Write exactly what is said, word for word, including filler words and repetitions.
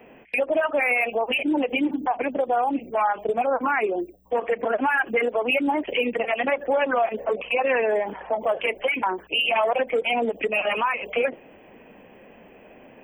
Yo creo que el gobierno le tiene un papel protagónico al primero de mayo, porque el problema del gobierno es entretener al pueblo en cualquier, con cualquier tema, y ahora que viene el primero de mayo, que es